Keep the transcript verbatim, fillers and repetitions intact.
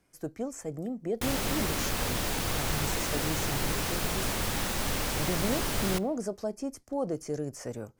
Вступил с одним бедным прибыльщиком, который со своей семьей. Бедняк не мог заплатить подати рыцарю,